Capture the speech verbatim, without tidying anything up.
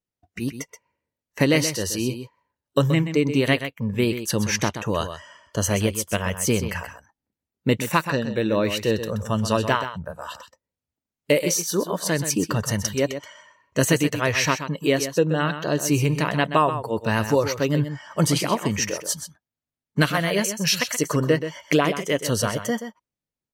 biegt, verlässt er sie und nimmt den direkten Weg zum Stadttor, das er jetzt bereits sehen kann, mit Fackeln beleuchtet und von Soldaten bewacht. Er ist so auf sein Ziel konzentriert, dass er die drei Schatten erst bemerkt, als sie hinter einer Baumgruppe hervorspringen und sich auf ihn stürzen. Nach einer ersten Schrecksekunde gleitet er zur Seite